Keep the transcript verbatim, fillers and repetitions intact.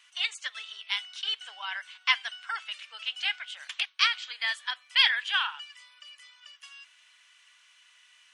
instantly heat and keep the water at the perfect cooking temperature. It actually does a better job.